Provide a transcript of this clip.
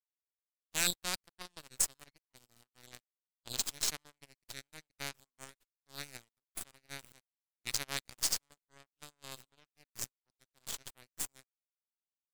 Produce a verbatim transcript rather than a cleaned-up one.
Hal daha kötü olmadı. İnsanlar gitmediler. Böyle alışveriş yapmam gerekeceğinden giderdim. Market falan yerdim. Sonra giderdim. Gece belki atıştırmak falan filan lazım olur diye bizim buradaki alışveriş merkezine